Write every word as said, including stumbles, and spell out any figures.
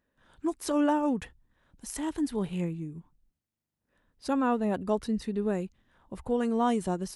"Not so loud! The servants will hear you." Somehow they had got into the way of calling Liza the